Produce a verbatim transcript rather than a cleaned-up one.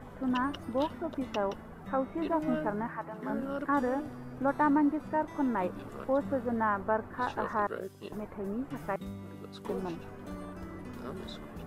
सुना बक्स अफिसाव खावसे जाफुंसारनो हादोंमोन आरो लता मंगेशकर खननाय ओ सजना बरखा आहार मेथाइनि थाखाय दंमोन।